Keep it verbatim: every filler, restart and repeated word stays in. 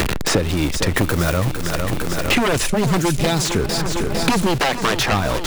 said he to Cucumetto. You have three hundred piastres. Give me back my child.